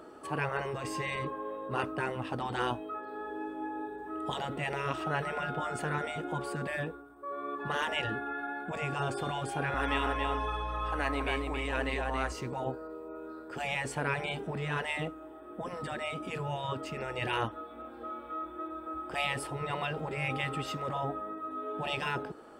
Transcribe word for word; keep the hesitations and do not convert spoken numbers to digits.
사랑하는 것이 마땅하도다. 어느 때나 하나님을 본 사람이 없으되 만일 우리가 서로 사랑하면 하나님이 우리 안에 거하시고 그의 사랑이 우리 안에 온전히 이루어지느니라. 그의 성령을 우리에게 주심으로 우리가